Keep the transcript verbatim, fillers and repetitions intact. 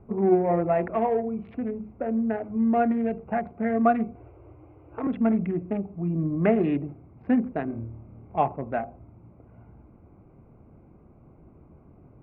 who are like, oh, we shouldn't spend that money, that's taxpayer money. How much money do you think we made since then off of that?